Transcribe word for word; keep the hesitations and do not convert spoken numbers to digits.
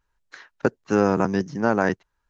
En fait, euh, la Médina, elle a été